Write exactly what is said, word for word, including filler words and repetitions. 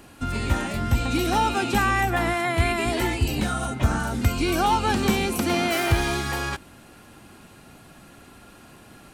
Jehovah Jireh, Jehovah Nissi.